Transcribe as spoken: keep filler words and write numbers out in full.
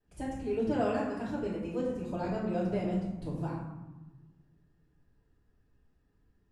קצת כלילות על העולם, וככה בנדיבות את יכולה גם להיות באמת טובה.